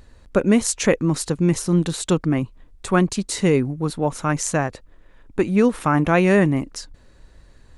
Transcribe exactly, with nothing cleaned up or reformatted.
But Miss Tripp must have misunderstood me. Twenty-two was what I said. But you'll find I earn it.